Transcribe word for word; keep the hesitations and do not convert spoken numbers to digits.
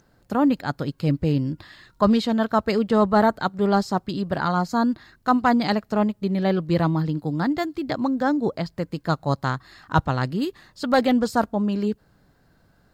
elektronik atau e-campaign. Komisioner K P U Jawa Barat Abdullah Sapii beralasan kampanye elektronik dinilai lebih ramah lingkungan dan tidak mengganggu estetika kota. Apalagi sebagian besar pemilih